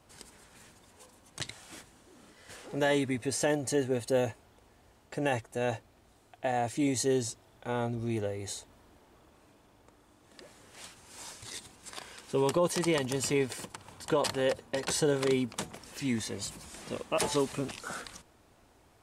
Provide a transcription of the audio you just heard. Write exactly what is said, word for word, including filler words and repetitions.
And there you'll be presented with the connector, uh, fuses and relays. So we'll go to the engine, see if it's got the auxiliary fuses. So that's open.